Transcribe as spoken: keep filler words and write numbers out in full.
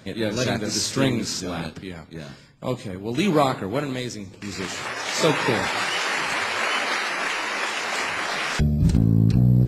Yeah, yeah, letting exactly. the strings slap. slap. Yeah. Yeah. Okay. Well, Lee Rocker, what an amazing musician. So cool.